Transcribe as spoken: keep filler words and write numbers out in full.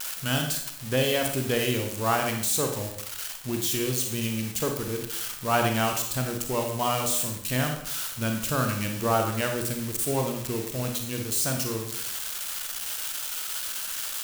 meant day after day of riding circle, which is, being interpreted, riding out ten or twelve miles from camp, then turning and driving everything before them to a point near the center of